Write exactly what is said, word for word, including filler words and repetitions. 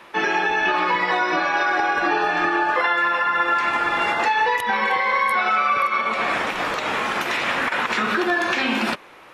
ろくばん線